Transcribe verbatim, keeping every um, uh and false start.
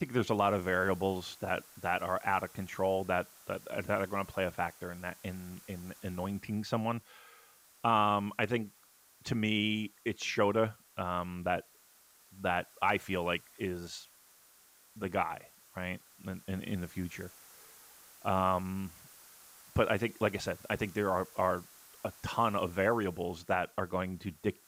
think there's a lot of variables that, that are out of control that, that, that are going to play a factor in that, in, in anointing someone. Um, I think to me, it's Shota um, that, that I feel like is the guy, right? In, in, in the future. Um, but I think, like I said, I think there are, are a ton of variables that are going to dic-